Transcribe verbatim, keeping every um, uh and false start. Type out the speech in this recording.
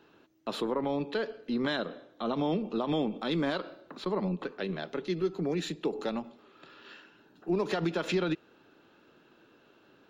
a Sovramonte, Imer a Lamon, Lamon a Imer, Sovramonte a Imer, perché i due comuni si toccano. Uno che abita a Fiera di